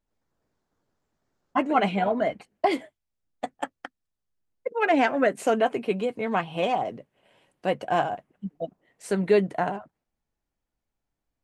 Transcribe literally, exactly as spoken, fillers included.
I'd want a helmet. I'd want a helmet so nothing could get near my head. But uh some good uh